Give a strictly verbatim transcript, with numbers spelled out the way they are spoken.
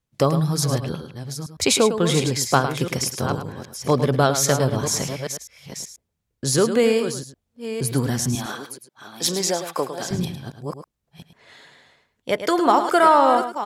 Tón ho zvedl, přišoupl židli zpátky ke stolu, podrbal se ve vlasech. Zuby, zdůraznila. Zmizel v koupelně. Je tu mokro,